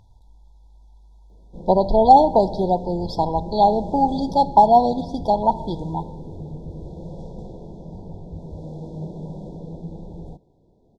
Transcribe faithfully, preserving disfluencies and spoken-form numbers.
Por otro lado, cualquiera puede usar la clave pública para verificar la firma.